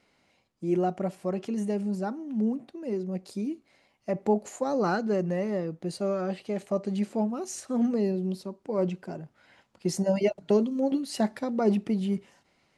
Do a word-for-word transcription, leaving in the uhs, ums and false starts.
E lá pra fora que eles devem usar muito mesmo. Aqui é pouco falado, é, né? O pessoal acha que é falta de informação mesmo, só pode, cara. Porque senão ia todo mundo se acabar de pedir.